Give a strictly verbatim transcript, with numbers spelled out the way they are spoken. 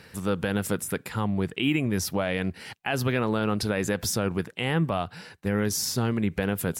the benefits that come with eating this way. And as we're going to learn on today's episode with Amber, there is so many benefits.